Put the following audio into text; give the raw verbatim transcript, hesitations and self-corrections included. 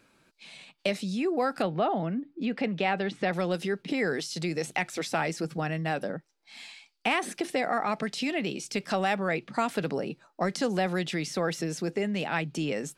If you work alone, you can gather several of your peers to do this exercise with one another. Ask if there are opportunities to collaborate profitably or to leverage resources within the ideas